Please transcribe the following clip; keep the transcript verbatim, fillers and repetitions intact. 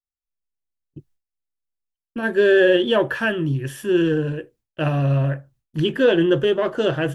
那个要看你是呃一个人的背包客还是